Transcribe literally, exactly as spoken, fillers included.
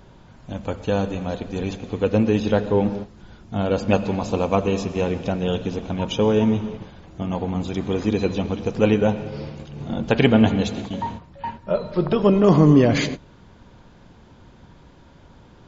פרקתיה די מאריב די ריספטו גדן די جرکو رسمیاتو مسله واده سی دی عربستان دی کې ځکه کامیاب شوی یم نو هغه منظوري برازیل ته جمهوریت تللی ده تقریبا نه میاشتې کې په دغه نه میاشت